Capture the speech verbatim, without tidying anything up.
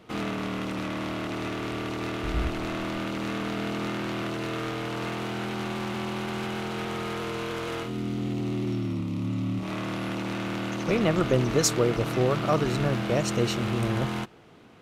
We've never been this way before. Oh, there's no gas station here.